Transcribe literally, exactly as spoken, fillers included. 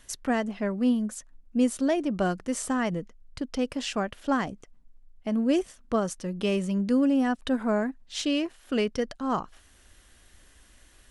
spread her wings, Miss Ladybug decided to take a short flight, and with Buster gazing dully after her, she flitted off.